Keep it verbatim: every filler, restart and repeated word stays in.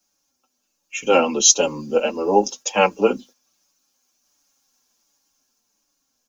Should I understand the Emerald Tablet?